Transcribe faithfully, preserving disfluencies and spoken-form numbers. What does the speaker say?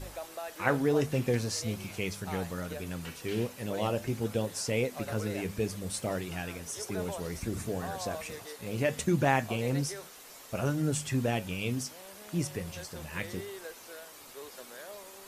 I really think there's a sneaky case for Joe Burrow to be number two, and a lot of people don't say it because of the abysmal start he had against the Steelers where he threw four interceptions. You know, he had two bad games, but other than those two bad games, he's been just immaculate.